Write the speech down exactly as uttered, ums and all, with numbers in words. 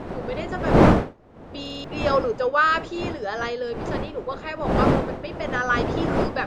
หนูไม่ได้จะแบบปีเดียวหรือจะว่าพี่หรืออะไรเลยพี่ซันนี่หนูก็แค่บอกว่ามันไม่เป็นอะไรพี่คือแบบ